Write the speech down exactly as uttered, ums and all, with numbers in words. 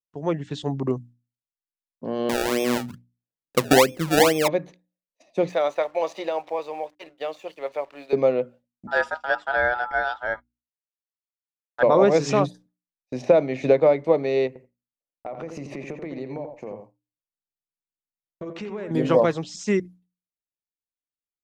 Pour moi, il lui fait son boulot. Mmh. Parce qu'il va être plus éloigné. En fait, c'est sûr que c'est un serpent, s'il a un poison mortel, bien sûr qu'il va faire plus de mal. Ah bah, en ouais, vrai, c'est c'est ça. juste c'est ça, mais je suis d'accord avec toi, mais après, s'il se fait choper, il est mort, tu vois? OK, ouais, Il est mais genre, par mort. exemple, si c'est